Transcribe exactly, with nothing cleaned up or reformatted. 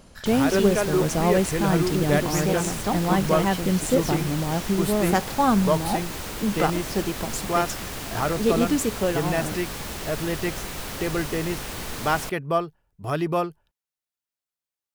James Whistler was always kind to young artists and liked to have them sit by him while he worked. Ça prend un moment ou pas, ça dépend. Il y a les deux écoles. Gymnastics, athletics, table tennis, basketball, volleyball.